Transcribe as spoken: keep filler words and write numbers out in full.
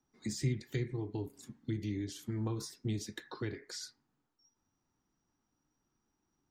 received favorable reviews from most music critics.